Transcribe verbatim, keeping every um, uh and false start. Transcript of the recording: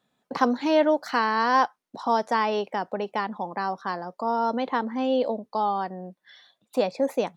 ทำให้ลูกค้าพอใจกับบริการของเราค่ะ แล้วก็ไม่ทำให้องค์กรเสียชื่อเสียง